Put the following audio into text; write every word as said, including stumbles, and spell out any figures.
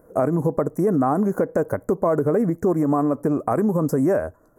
அறிமுகப்படுத்திய நான்கு கட்ட கட்டுப்பாடுகளை விக்டோரியா மாநிலத்தில் அறிமுகம் செய்ய